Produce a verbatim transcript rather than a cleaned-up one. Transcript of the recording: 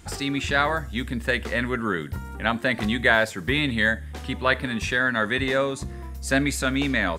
Steamy shower, you can thank Edwin Rood. And I'm thanking you guys for being here. Keep liking and sharing our videos. Send me some emails.